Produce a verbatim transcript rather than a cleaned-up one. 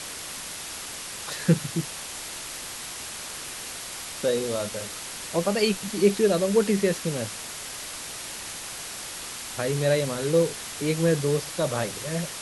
सही बात है। और पता है एक एक चीज बताता हूँ, वो टीसीएस की मैं, भाई मेरा ये मान लो, एक मेरे दोस्त का भाई है,